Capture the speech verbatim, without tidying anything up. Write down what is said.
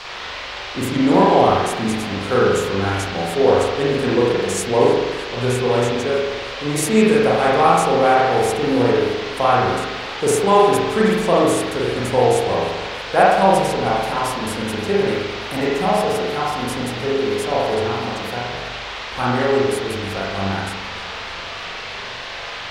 If you normalize these two curves for maximal force, then you can look at the slope of this relationship, and you see that the hydroxyl radical stimulated fibers, the slope is pretty close to the control slope. That tells us about calcium sensitivity, and it tells us that calcium sensitivity itself was not much effective. Primarily, this was an effect on maximal.